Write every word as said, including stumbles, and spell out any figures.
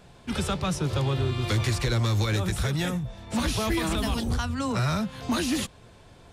Que ça passe ta voix de... de... Ben, qu'est-ce qu'elle a ma voix, elle non, était très bien. Moi je suis un... ta voix de Travelo. Hein? Moi je